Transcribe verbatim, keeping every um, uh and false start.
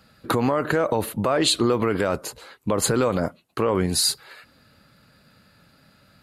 Comarca of Baix Llobregat, Barcelona, province.